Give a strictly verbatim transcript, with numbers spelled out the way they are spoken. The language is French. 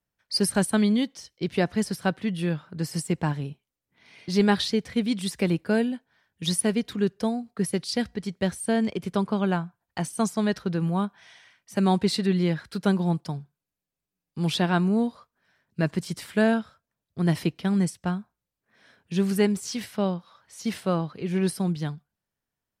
Ce sera cinq minutes et puis après ce sera plus dur de se séparer. J'ai marché très vite jusqu'à l'école. Je savais tout le temps que cette chère petite personne était encore là, à cinq cents mètres de moi. Ça m'a empêché de lire tout un grand temps. Mon cher amour, ma petite fleur, on n'a fait qu'un, n'est-ce pas ? Je vous aime si fort, si fort, et je le sens bien.